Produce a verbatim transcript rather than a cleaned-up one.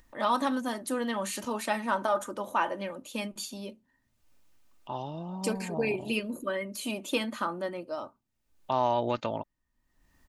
然后他们在就是那种石头山上到处都画的那种天梯，就是为哦灵魂去天堂的那个。哦，我懂了。